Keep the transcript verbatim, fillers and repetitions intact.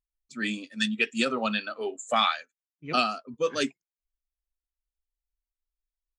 three, and then you get the other one in oh five. Yep. Uh, but like,